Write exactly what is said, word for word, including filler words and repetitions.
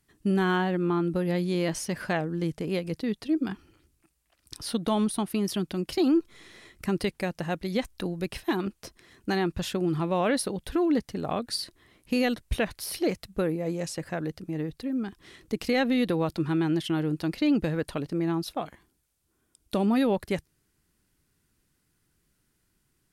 när man börjar ge sig själv lite eget utrymme. Så de som finns runt omkring kan tycka att det här blir jätteobekvämt när en person har varit så otroligt till lags, helt plötsligt börjar ge sig själv lite mer utrymme. Det kräver ju då att de här människorna runt omkring behöver ta lite mer ansvar. De har ju åkt jätte